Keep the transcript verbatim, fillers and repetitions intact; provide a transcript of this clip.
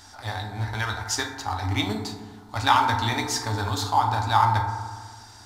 يعني ان احنا نعمل اكسبت على الاجريمنت، وهتلاقي عندك لينكس كذا نسخه، وعندها هتلاقي عندك